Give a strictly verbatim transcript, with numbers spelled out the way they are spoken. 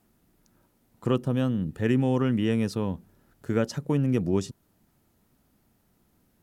그렇다면 베리모어를 미행해서 그가 찾고 있는 게 무엇이